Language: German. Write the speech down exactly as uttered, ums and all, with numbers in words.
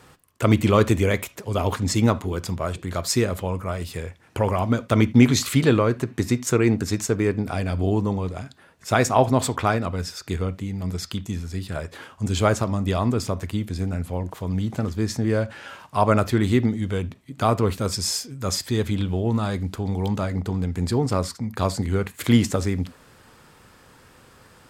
damit die Leute direkt, oder auch in Singapur zum Beispiel, gab es sehr erfolgreiche Programme, damit möglichst viele Leute Besitzerinnen, Besitzer werden einer Wohnung oder sei es auch noch so klein, aber es gehört ihnen und es gibt diese Sicherheit. Und in der Schweiz hat man die andere Strategie, wir sind ein Volk von Mietern, das wissen wir, aber natürlich eben über, dadurch, dass es dass sehr viel Wohneigentum, Grundeigentum den Pensionskassen gehört, fließt das eben